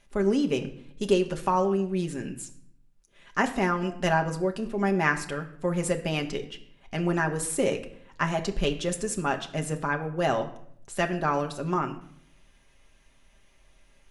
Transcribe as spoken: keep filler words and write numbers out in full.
For leaving, he gave the following reasons. I found that I was working for my master for his advantage, and when I was sick, I had to pay just as much as if I were well, seven dollars a month.